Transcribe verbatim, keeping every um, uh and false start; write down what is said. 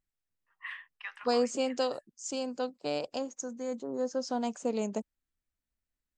¿Qué otro Pues hobby siento, tienes? siento que estos días lluviosos son excelentes